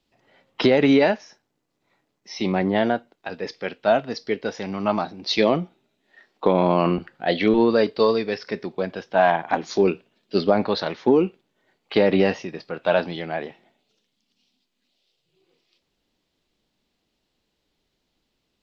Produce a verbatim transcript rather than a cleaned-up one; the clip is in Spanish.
¿Qué harías si mañana al despertar despiertas en una mansión con ayuda y todo y ves que tu cuenta está al full, tus bancos al full? ¿Qué harías si despertaras millonaria?